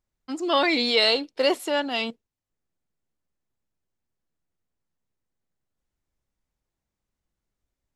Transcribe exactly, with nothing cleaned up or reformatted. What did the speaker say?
Morria, é impressionante.